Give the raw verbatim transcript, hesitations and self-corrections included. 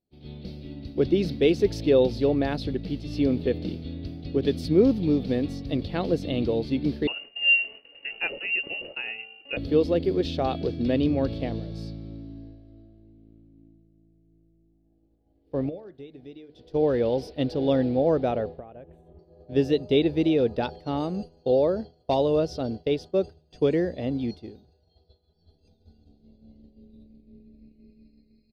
With these basic skills, you'll master the P T C one fifty. With its smooth movements and countless angles, you can create that feels like it was shot with many more cameras. For more Data Video tutorials and to learn more about our products, visit data video dot com or follow us on Facebook, Twitter, and YouTube.